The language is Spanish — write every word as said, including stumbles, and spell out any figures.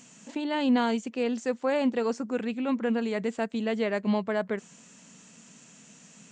Fila y nada, dice que él se fue, entregó su currículum, pero en realidad esa fila ya era como para personas